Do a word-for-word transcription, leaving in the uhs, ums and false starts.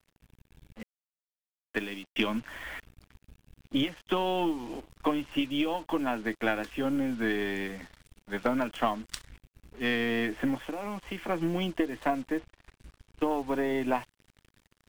televisión. Y esto coincidió con las declaraciones de, de Donald Trump. Eh, se mostraron cifras muy interesantes sobre las